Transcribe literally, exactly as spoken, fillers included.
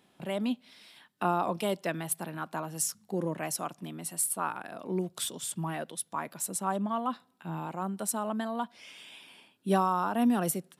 Remi uh, on keittiömestarina tällaisessa Kuru Resort-nimisessä luksusmajoituspaikassa Saimaalla, uh, Rantasalmella. Ja Remi oli sitten